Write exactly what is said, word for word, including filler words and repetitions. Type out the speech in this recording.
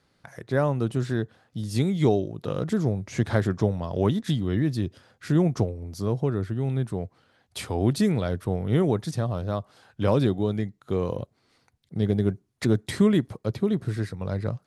哎，这样的就是已经有的这种去开始种嘛。我一直以为月季是用种子或者是用那种球茎来种，因为我之前好像了解过那个那个那个这个 tulip，呃，tulip 是什么来着？